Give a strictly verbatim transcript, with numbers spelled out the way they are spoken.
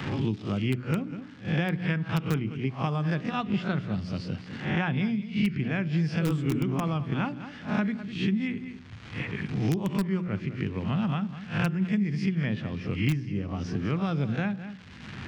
bozuldular, yıkım derken Katoliklik falan derken altmışlar Fransa'sı. Yani hippiler, cinsel özgürlük falan filan. Tabii şimdi bu otobiyografik bir roman ama kadın kendini silmeye çalışıyor. Liz diye bahsediyor. Bazen de